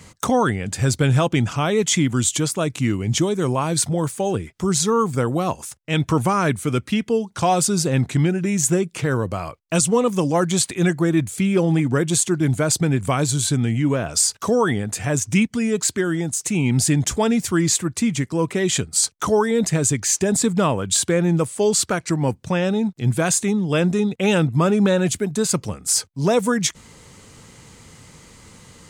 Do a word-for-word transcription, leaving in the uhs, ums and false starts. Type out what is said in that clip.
Corient has been helping high achievers just like you enjoy their lives more fully, preserve their wealth, and provide for the people, causes, and communities they care about. As one of the largest integrated fee-only registered investment advisors in the U S, Corient has deeply experienced teams in twenty-three strategic locations. Corient has extensive knowledge spanning the full spectrum of planning, investing, lending, and money management disciplines. Leverage